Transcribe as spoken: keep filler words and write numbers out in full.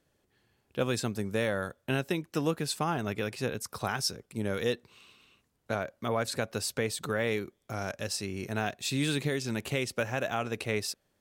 definitely something there. And I think the look is fine. Like like you said, it's classic. You know, it. Uh, my wife's got the space gray uh, S E, and I, she usually carries it in a case, but I had it out of the case